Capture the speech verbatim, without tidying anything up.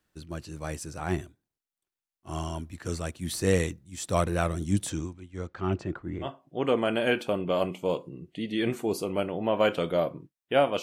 as much advice as I am. Um, because like you said, you started out on YouTube, and you're a content creator. Oder meine Eltern beantworten, die die Infos an meine Oma weitergaben. Ja, wahrscheinlich.